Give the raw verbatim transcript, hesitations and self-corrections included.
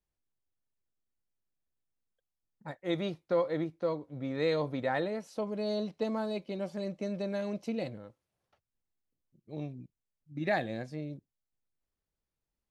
Ah, He visto, he visto videos virales sobre el tema de que no se le entiende nada a un chileno. Un, virales, así.